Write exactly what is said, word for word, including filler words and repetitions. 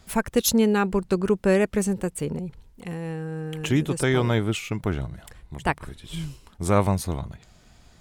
faktycznie nabór do grupy reprezentacyjnej. E, Czyli tutaj zespołu. O najwyższym poziomie, można tak powiedzieć. Zaawansowanej.